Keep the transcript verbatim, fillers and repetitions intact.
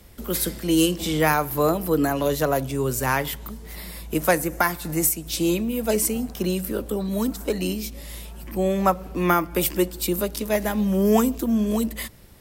Eu sou cliente já há Van, vou na loja lá de Osasco e fazer parte desse time vai ser incrível. Eu estou muito feliz e com uma, uma perspectiva que vai dar muito, muito...